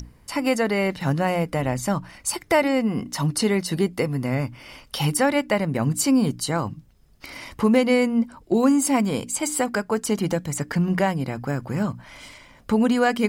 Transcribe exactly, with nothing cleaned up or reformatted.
사계절의 변화에 따라서 색다른 정취를 주기 때문에 계절에 따른 명칭이 있죠. 봄에는 온 산이 새싹과 꽃에 뒤덮여서 금강이라고 하고요. 봉우리와